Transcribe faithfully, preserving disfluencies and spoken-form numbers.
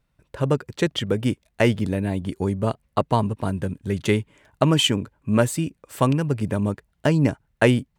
ꯊꯕꯛ ꯆꯠꯇ꯭ꯔꯤꯕꯒꯤ ꯑꯩꯒꯤ ꯂꯅꯥꯏꯒꯤ ꯑꯣꯏꯕ ꯑꯄꯥꯝꯕ ꯄꯥꯟꯗꯝ ꯂꯩꯖꯩ ꯑꯃꯁꯨꯡ ꯃꯁꯤ ꯐꯪꯅꯕꯒꯤꯗꯃꯛ ꯑꯩꯅ ꯑꯩ